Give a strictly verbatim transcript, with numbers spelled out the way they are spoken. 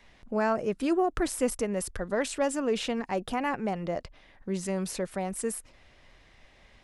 "Well, if you will persist in this perverse resolution, I cannot mend it," resumed Sir Francis.